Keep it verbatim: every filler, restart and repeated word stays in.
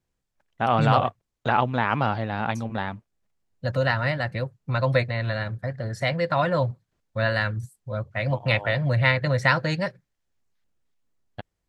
là ờ, Nhưng mà là là ông làm à hay là anh ông làm? là tôi làm ấy, là kiểu mà công việc này là làm phải từ sáng tới tối luôn, gọi là làm gọi là khoảng một ngày khoảng Ồ. mười hai tới mười sáu tiếng á.